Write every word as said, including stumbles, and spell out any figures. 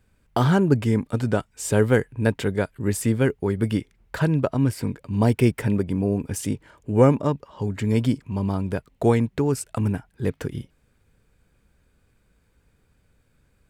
ꯑꯍꯥꯟꯕ ꯒꯦꯝ ꯑꯗꯨꯗ ꯁꯔꯚꯔ ꯅꯠꯇ꯭ꯔꯒ ꯔꯤꯁꯤꯚꯔ ꯑꯣꯏꯕꯒꯤ ꯈꯟꯕ ꯑꯃꯁꯨꯡ ꯃꯥꯏꯀꯩ ꯈꯟꯕꯒꯤ ꯃꯋꯣꯡ ꯑꯁꯤ ꯋꯥꯔꯝ ꯑꯞ ꯍꯧꯗ꯭ꯔꯤꯉꯩꯒꯤ ꯃꯃꯥꯡꯗ ꯀꯣꯏꯟ ꯇꯣꯁ ꯑꯃꯅ ꯂꯦꯞꯊꯣꯛꯏ꯫